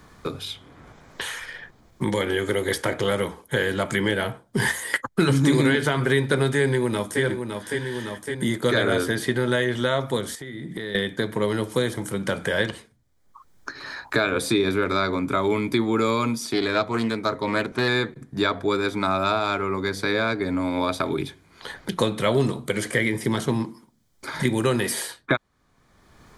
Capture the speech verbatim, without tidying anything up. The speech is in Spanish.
Todas. Bueno, yo creo que está claro. Eh, la primera. Los tiburones hambrientos no tienen ninguna opción. Ninguna opción, ninguna opción. Y con el Claro, asesino en la isla, pues sí, eh, te, por lo menos puedes enfrentarte a él. claro, sí, es verdad. Contra un tiburón, si le da por intentar comerte, ya puedes nadar o lo que sea, que no vas a huir. Contra uno, pero es que ahí encima son tiburones.